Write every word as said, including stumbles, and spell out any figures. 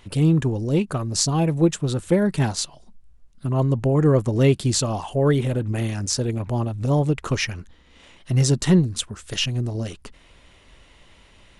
He came to a lake on the side of which was a fair castle, and on the border of the lake he saw a hoary-headed man sitting upon a velvet cushion, and his attendants were fishing in the lake.